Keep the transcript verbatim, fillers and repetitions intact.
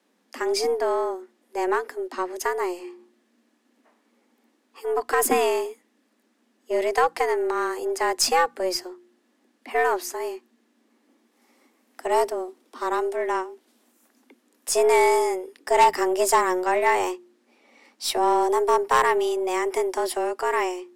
당신도 내만큼 바보잖아. 예. 행복하세. 요리 덕에는 마 인자 치아 보이소. 별로 없어. 예. 그래도 바람 불라. 지는 그래 감기 잘 안 걸려. 예. 시원한 밤바람이 내한텐 더 좋을 거라. 예.